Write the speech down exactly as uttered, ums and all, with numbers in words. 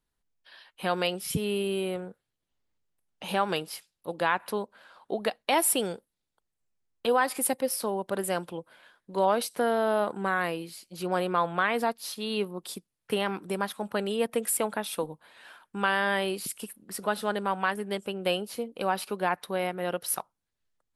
Realmente, realmente, o gato, o ga... é assim, eu acho que se a pessoa, por exemplo, gosta mais de um animal mais ativo, que tenha, dê mais companhia, tem que ser um cachorro. Mas que se gosta de um animal mais independente, eu acho que o gato é a melhor opção.